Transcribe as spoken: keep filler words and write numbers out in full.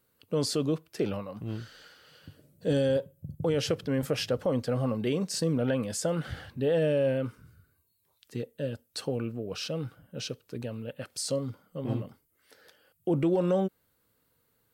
De såg upp till honom. Mm. Eh, och jag köpte min första pointer av honom. Det är inte så himla länge sedan. Det är, det är tolv år sedan jag köpte gamla Epson av mm. honom. Och då någon